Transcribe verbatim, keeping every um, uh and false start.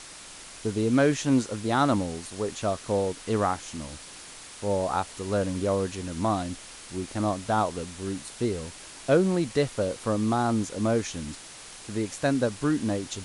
to the emotions of the animals, which are called irrational. For after learning the origin of mind, we cannot doubt that brutes feel, only differ from man's emotions, to the extent that brute nature